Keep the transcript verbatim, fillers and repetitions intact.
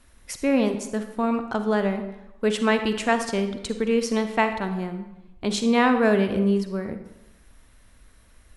experience the form of letter which might be trusted to produce an effect on him, and she now wrote it in these words.